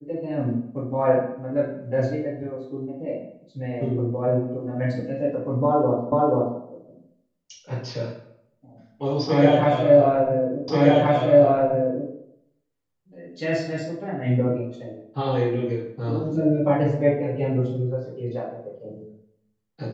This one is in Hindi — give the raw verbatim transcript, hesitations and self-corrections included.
कहते हैं फुटबॉल, मतलब दसवीं तक जो स्कूल में थे उसमें फुटबॉल टूर्नामेंट्स होते थे, तो फुटबॉल बहुत बॉल बहुत अच्छा। और उसमें और क्या खास और और खास और चेस चेस होता है ना, इंडोर गेम्स टाइप, हाँ इंडोर गेम, तो हाँ। उन सब में पार्टिसिपेट करके हम दूसरी दूसरी सिटीज जाते थे खेलने।